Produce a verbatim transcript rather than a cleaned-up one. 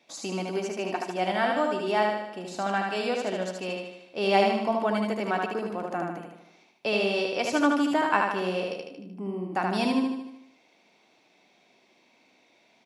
Si me tuviese que encasillar en algo, diría que son aquellos en los que eh, hay un componente temático importante. Eh, eso no quita a que mm, también